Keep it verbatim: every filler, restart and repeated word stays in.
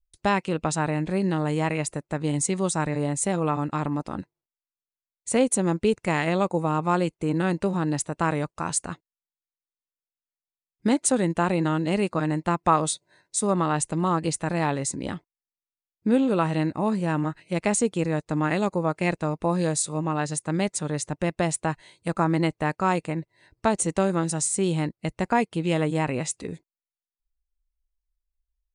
Pääkilpasarjan rinnalla järjestettävien sivusarjojen seula on armoton. Seitsemän pitkää elokuvaa valittiin noin tuhannesta tarjokkaasta. Metsorin tarina on erikoinen tapaus suomalaista maagista realismia. Myllylahden ohjaama ja käsikirjoittama elokuva kertoo pohjoissuomalaisesta metsurista Pepestä, joka menettää kaiken, paitsi toivonsa siihen, että kaikki vielä järjestyy.